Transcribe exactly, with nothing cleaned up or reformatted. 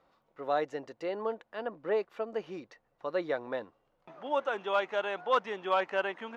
provides entertainment and a break from the heat for the young men. बहुत enjoy कर रहे हैं, बहुत enjoy कर रहे हैं क्योंकि